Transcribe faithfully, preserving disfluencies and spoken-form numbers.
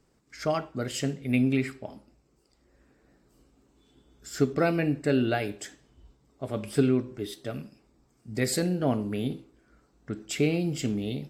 Short version in English form. Supramental light of absolute wisdom, descend on me to change me